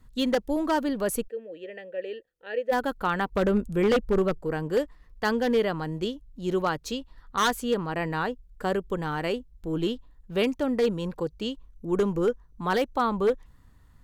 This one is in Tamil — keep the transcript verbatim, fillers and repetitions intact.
இந்தப் பூங்காவில் வசிக்கும் உயிரினங்களில் அரிதாகக் காணப்படும் வெள்ளைப் புருவக் குரங்கு, தங்க நிற மந்தி, இருவாச்சி, ஆசிய மரநாய், கருப்பு நாரை, புலி, வெண்தொண்டை மீன்கொத்தி, உடும்பு, மலைப்பாம்பு